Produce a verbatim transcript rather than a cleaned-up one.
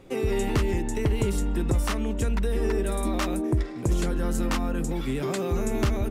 तेरे इश्क दा सानू चंदेरा नशा जा सवार हो गया।